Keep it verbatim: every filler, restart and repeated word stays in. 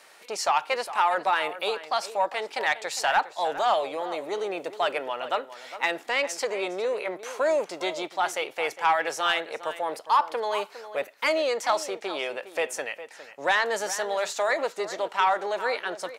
socket is powered by an eight plus four pin connector setup, although you only really need to plug in one of them. And thanks to the new improved DigiPlus eight phase power design, it performs optimally with any Intel C P U that fits in it. RAM is a similar story with digital power delivery and support